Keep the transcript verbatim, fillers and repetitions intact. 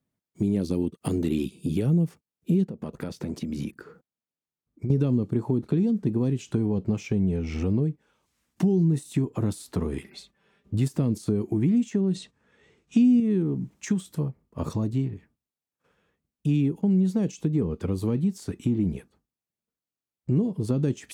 Меня зовут Андрей Янов, и это подкаст «Антибзик». Недавно приходит клиент и говорит, что его отношения с женой полностью расстроились. Дистанция увеличилась, и чувства охладели. И он не знает, что делать, разводиться или нет. Но задача